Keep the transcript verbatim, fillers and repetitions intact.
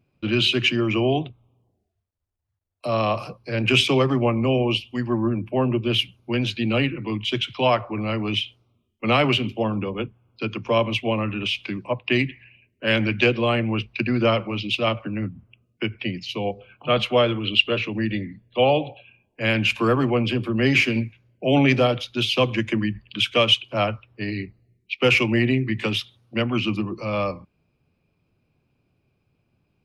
It is six years old. Uh, and just so everyone knows, we were informed of this Wednesday night about six o'clock when I was when I was informed of it, that the province wanted us to update, and the deadline was to do that was this afternoon, fifteenth. So that's why there was a special meeting called. And for everyone's information, only that this subject can be discussed at a special meeting, because members of the uh,